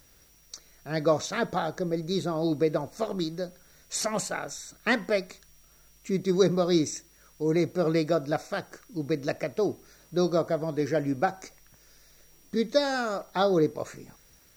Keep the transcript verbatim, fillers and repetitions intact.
Un gars sympa, comme elles disent en haut, bédant formide, sans sas, impec. Tu tu vois, Maurice, ou les peurs les gars de la fac, ou bé de la cato, deux gars qui avant déjà lu bac. Putain, ah, on les pas fait.